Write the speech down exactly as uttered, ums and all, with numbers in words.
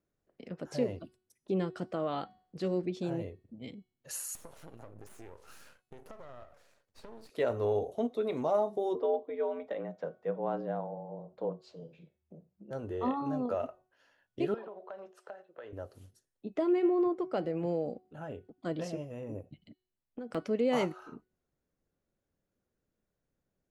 やっぱ中華好はい。きな方は常備品ではい。すね。そうなんですよ。で、ただ、正直あの、本当に麻婆豆腐用みたいになっちゃって、ホアジャオ、トーチン。なんあで、なんあ、か、いろいろ結構他に使えればいいなと思うんです。炒め物とかでもはい。あったりええ、しますええ。ね。なんかとりあえず、あ、